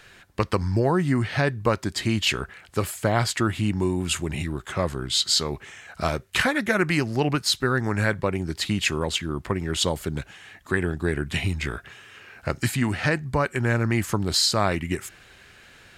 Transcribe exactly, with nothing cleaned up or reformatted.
But the more you headbutt the teacher, the faster he moves when he recovers. So uh, kind of got to be a little bit sparing when headbutting the teacher, or else you're putting yourself in greater and greater danger. Uh, if you headbutt an enemy from the side, you get